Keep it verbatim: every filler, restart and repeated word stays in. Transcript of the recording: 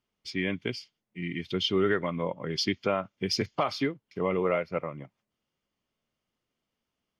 presidentes y estoy seguro que cuando exista ese espacio se va a lograr esa reunión.